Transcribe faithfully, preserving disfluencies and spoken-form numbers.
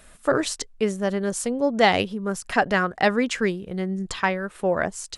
First is that in a single day he must cut down every tree in an entire forest.